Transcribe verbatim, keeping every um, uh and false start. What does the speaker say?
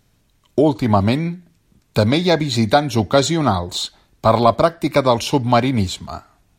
Últimament, també hi ha visitants ocasionals per la pràctica del submarinisme.